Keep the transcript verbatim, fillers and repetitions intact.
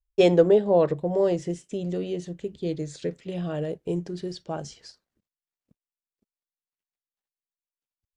Entiendo mejor como ese estilo y eso que quieres reflejar a- en tus espacios.